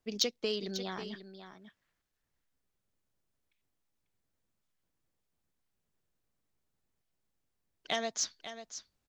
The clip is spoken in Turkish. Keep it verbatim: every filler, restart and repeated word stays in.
bilecek değilim yani. değilim yani. Evet, evet.